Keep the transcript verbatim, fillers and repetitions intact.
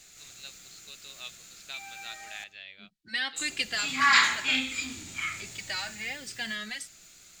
तो मतलब उसको तो अब उसका मजाक उड़ाया जाएगा। मैं आपको एक किताब बताती हूँ, एक किताब है उसका नाम है